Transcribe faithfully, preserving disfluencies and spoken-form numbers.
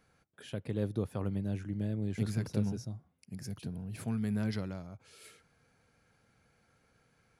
que chaque élève doit faire le ménage lui-même ou des choses Exactement. Comme ça, c'est ça ? Exactement. Ils font le ménage à la...